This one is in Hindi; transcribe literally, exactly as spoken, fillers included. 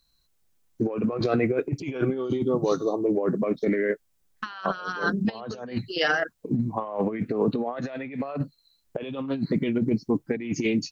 तो वाटर पार्क जाने का, इतनी गर्मी हो रही है तो वाटर हम लोग वाटर पार्क चले गए। हाँ, हाँ हाँ हाँ, वहां बिल्कुल जाने, ठीक है यार। हाँ वही तो तो वहां जाने के बाद पहले तो हमने टिकट विकेट बुक करी, चेंज